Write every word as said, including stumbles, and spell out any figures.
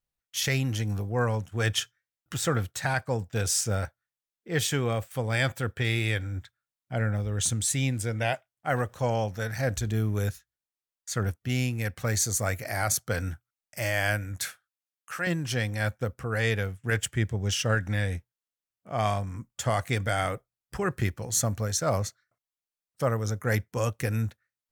Changing the World, which sort of tackled this uh, issue of philanthropy. And I don't know, there were some scenes in that I recall that had to do with sort of being at places like Aspen and cringing at the parade of rich people with Chardonnay um, talking about poor people someplace else. Thought it was a great book. And